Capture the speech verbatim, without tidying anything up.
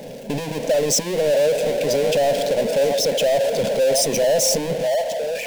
Die Digitalisierung eröffnet gesellschaftlich und volkswirtschaftlich grosse Chancen.